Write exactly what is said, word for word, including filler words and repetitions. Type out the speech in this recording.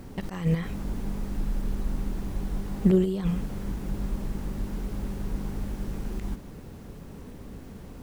อาการนะรู้หรือยัง